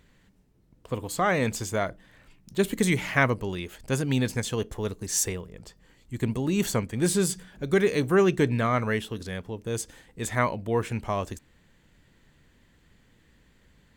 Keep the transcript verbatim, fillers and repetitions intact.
political science is that just because you have a belief doesn't mean it's necessarily politically salient. You can believe something. This is a good, a really good non-racial example of this is how abortion politics